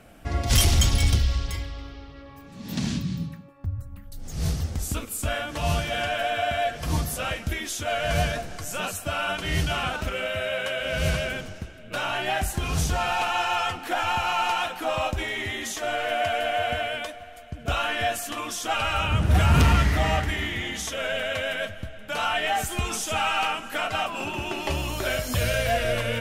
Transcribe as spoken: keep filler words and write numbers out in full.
Srce moje, kucaj tiše, zastani na tren, da je slušam kako diše, da je slušam kako diše, da je slušam kada budem njen.